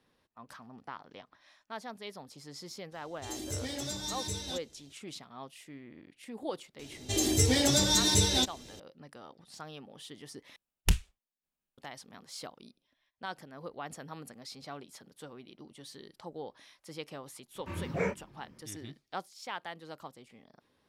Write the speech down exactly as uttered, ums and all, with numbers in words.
然后扛那么大的量。那像这种其实是现在未来的然后我也急去想要去去获取的一群人，他可以带到我们的那个商业模式，就是带来什么样的效益。那可能会完成他们整个行销里程的最后一里路，就是透过这些 K O C 做最后的转换，就是要下单就是要靠这群人。